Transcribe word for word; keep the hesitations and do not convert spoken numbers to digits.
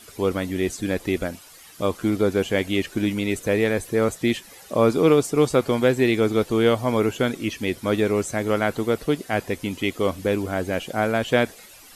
kormánygyűlés szünetében. A külgazdasági és külügyminiszter jelezte azt is, az orosz Rosatom vezérigazgatója hamarosan ismét Magyarországra látogat, hogy áttekintsék a beruházás állását,